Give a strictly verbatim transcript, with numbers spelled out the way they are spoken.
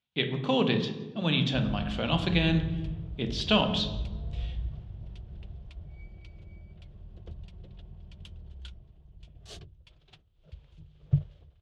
it recorded, and when you turn the microphone off again, it stops.